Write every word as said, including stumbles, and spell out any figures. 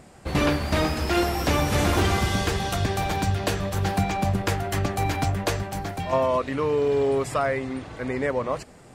အော်ဒီလိုဆိုင်အနေနဲ့ပေါ့နော်